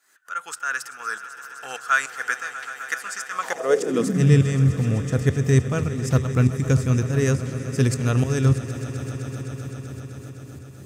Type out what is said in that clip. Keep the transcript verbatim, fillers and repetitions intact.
para ajustar este modelo, o HiGPT, que es un sistema que aprovecha los L L M como ChatGPT para realizar la planificación de tareas, seleccionar modelos,